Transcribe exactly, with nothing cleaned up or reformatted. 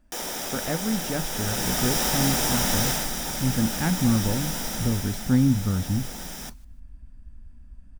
For every gesture of the great Chinese opera is an admirable, though restrained version